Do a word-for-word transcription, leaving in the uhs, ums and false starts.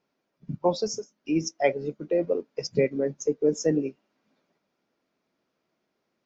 Processes each executable statement sequentially.